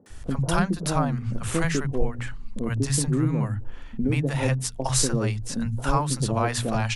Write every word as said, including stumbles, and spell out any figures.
From time to time, a fresh report or a distant rumor made the heads oscillate and thousands of eyes flashed